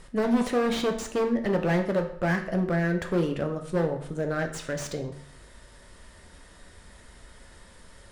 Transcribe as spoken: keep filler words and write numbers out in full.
Then he threw a sheepskin and a blanket of black and brown tweed on the floor for the nights for resting.